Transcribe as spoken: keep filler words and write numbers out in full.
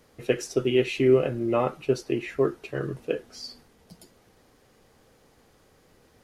fix to the issue and not just a short-term fix.